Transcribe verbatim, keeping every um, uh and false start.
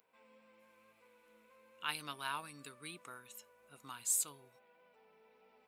I am allowing the rebirth of my soul.